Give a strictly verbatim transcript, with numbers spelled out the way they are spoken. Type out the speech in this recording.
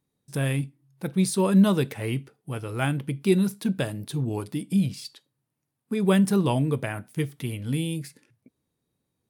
day that we saw another cape where the land beginneth to bend toward the east. We went along about fifteen leagues,